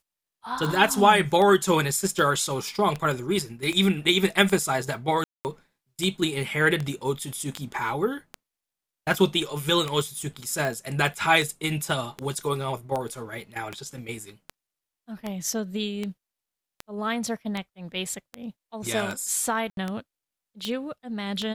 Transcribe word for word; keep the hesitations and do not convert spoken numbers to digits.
Oh. So that's why Boruto and his sister are so strong. Part of the reason they even they even emphasize that Boruto deeply inherited the Otsutsuki power. That's what the villain Otsutsuki says, and that ties into what's going on with Boruto right now. It's just amazing. Okay, so the the lines are connecting basically. Also, yes. Side note, did you imagine